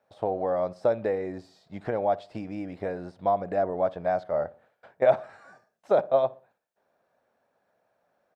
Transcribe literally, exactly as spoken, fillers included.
household where on Sundays you couldn't watch T V because mom and dad were watching NASCAR. Yeah, so